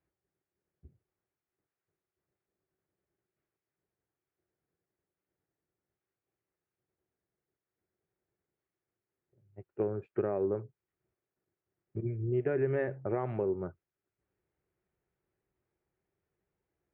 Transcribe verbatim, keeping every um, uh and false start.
Dolmuştur aldım. Nidali mi Rumble mı?